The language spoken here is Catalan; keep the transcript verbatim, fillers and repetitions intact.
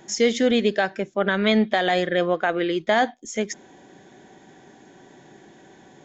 l'acció jurídica que fonamenta la irrevocabilitat s'extingeix.